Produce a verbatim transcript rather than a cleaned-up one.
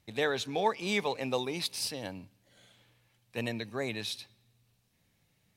There is more evil in the least sin than in the greatest